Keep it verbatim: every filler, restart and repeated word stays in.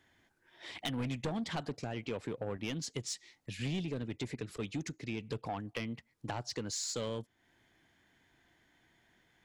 And when you don't have the clarity of your audience, it's really going to be difficult for you to create the content that's going to serve